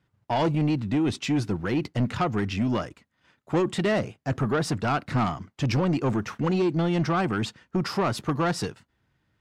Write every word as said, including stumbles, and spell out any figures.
All you need to do is choose the rate and coverage you like. Quote today at Progressive dot com to join the over twenty-eight million drivers who trust Progressive.